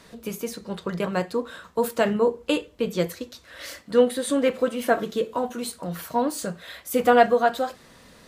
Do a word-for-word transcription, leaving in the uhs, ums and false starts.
testés sous contrôle dermato, ophtalmo et pédiatrique. Donc ce sont des produits fabriqués en plus en France. C'est un laboratoire